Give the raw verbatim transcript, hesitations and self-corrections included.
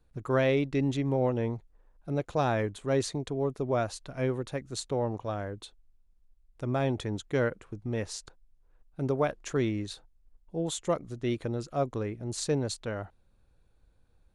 The grey, dingy morning, and the clouds racing toward the west to overtake the storm clouds, the mountains girt with mist, and the wet trees, all struck the deacon as ugly and sinister.